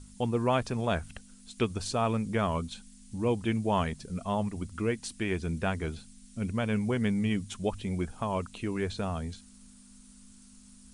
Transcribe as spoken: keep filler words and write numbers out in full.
On the right and left stood the silent guards, robed in white and armed with great spears and daggers, and men and women mutes watching with hard, curious eyes.